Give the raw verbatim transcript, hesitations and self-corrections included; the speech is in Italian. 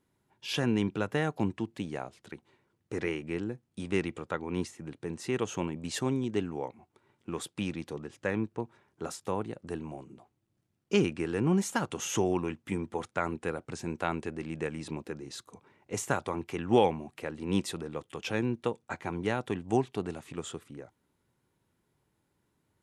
Scende in platea con tutti gli altri. Per Hegel, i veri protagonisti del pensiero sono i bisogni dell'uomo, lo spirito del tempo, la storia del mondo. Hegel non è stato solo il più importante rappresentante dell'idealismo tedesco, è stato anche l'uomo che all'inizio dell'Ottocento ha cambiato il volto della filosofia.